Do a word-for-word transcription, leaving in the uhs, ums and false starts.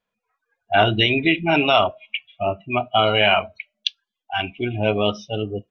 As the Englishman laughed, Fatima arrived and filled her vessel with